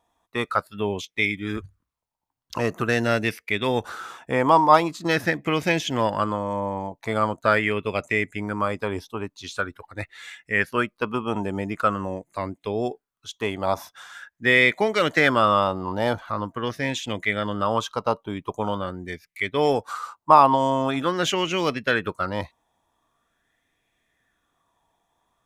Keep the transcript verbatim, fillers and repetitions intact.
で活動している、えー、トレーナーですけど、えー、まあ毎日ね、プロ選手の、あのー、怪我の対応とかテーピング巻いたりストレッチしたりとかね、えー、そういった部分でメディカルの担当をしています。で、今回のテーマのね、あの、プロ選手の怪我の治し方というところなんですけど、まあ、あのー、いろんな症状が出たりとかね、